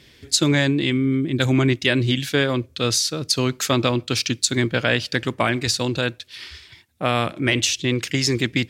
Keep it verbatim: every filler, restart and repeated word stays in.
Im, in der humanitären Hilfe und das Zurückfahren der Unterstützung im Bereich der globalen Gesundheit äh, Menschen in Krisengebieten